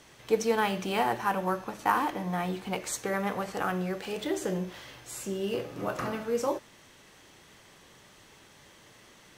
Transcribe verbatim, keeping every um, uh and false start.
Gives you an idea of how to work with that, and now you can experiment with it on your pages and see what kind of results.